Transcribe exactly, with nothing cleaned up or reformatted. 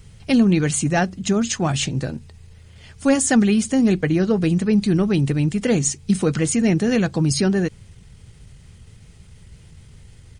en la Universidad George Washington. Fue asambleísta en el periodo veinte veintiuno a veinte veintitrés y fue presidente de la Comisión de